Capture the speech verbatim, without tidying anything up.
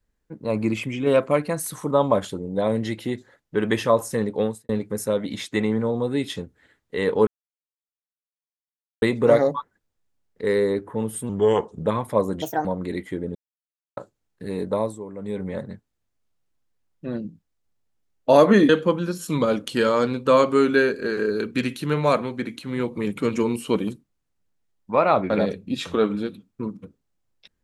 Yani girişimciliği yaparken sıfırdan başladın. Daha önceki böyle beş altı senelik, on senelik mesela bir iş deneyimin olmadığı için e, orayı Hı hı. bırakmak e, konusunda daha fazla ciddi Cesur olmak. olmam gerekiyor benim. E, daha zorlanıyorum yani. Hı. Abi yapabilirsin belki ya. Hani daha böyle e, birikimi var mı, birikimi yok mu? İlk önce onu sorayım. Var abi biraz. Hani iş kurabilecek. Hı.